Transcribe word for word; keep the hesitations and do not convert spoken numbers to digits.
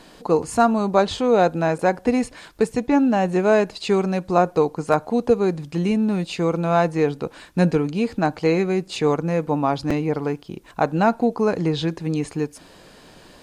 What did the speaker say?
Самую большую одна из актрис постепенно одевает в черный платок, закутывает в длинную черную одежду, на других наклеивает черные бумажные ярлыки. Одна кукла лежит вниз лицом.